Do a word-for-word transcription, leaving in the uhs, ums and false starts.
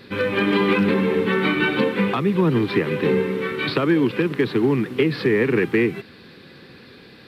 Amigo anunciante, ¿sabe usted que según S R P